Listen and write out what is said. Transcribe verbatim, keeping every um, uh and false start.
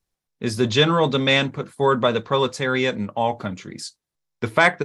is the general demand put forward by the proletariat in all countries. The fact